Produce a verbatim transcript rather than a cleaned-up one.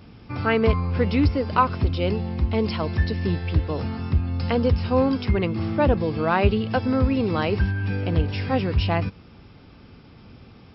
Climate produces oxygen and helps to feed people. And it's home to an incredible variety of marine life and a treasure chest